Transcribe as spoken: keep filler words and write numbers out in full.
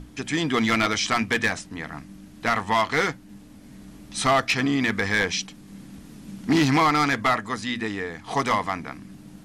که تو این دنیا نداشتن به دست میارن. در واقع ساکنین بهشت میهمانان برگزیده خداوندن.